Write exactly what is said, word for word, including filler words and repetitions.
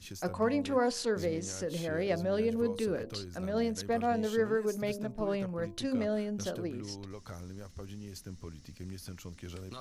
According to our surveys, said Harry, a million would do it. A million spent on the river would make Napoleon worth two millions at least.